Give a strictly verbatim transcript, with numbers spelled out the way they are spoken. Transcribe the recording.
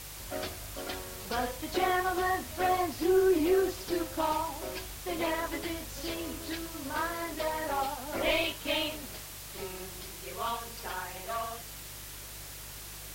But the gentlemen friends who used to call, they never did seem to mind at all. They came to you on side off.